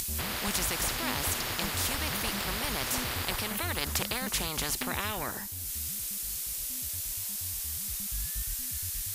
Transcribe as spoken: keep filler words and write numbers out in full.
which is expressed in cubic feet per minute and converted to air changes per hour.